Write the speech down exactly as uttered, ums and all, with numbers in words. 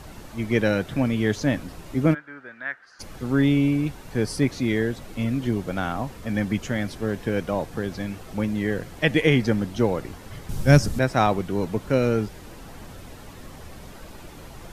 you get a twenty year sentence. You're going to do the next three to six years in juvenile and then be transferred to adult prison when you're at the age of majority. That's that's how I would do it, because